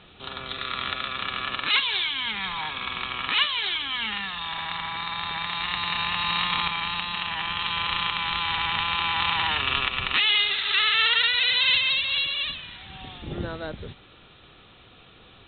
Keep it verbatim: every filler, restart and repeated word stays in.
Now that's a